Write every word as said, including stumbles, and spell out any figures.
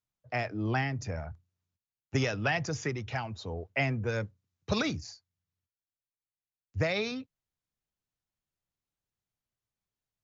Atlanta, the Atlanta City Council and the police. They